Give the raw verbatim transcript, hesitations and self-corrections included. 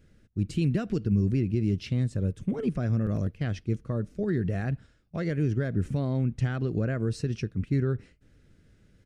We teamed up with the movie to give you a chance at a twenty-five hundred dollars cash gift card for your dad. All you got to do is grab your phone, tablet, whatever, sit at your computer,